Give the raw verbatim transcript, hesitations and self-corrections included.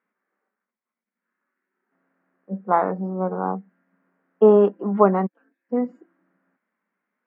Claro, eso es verdad. Eh, bueno, entonces,